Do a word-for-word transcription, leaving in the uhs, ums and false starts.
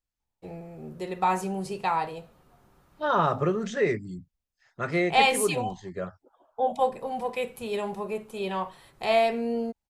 mm, delle basi musicali. Ah, producevi? Ma che, che Eh tipo sì, di un, musica? un po- un pochettino, un pochettino. Ehm,